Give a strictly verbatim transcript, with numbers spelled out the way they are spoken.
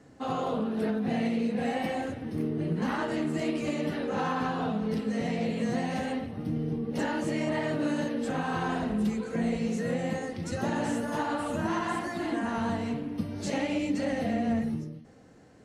Older baby, and I've been thinking about you lately. Does it ever drive you crazy? Just how fast the night changes.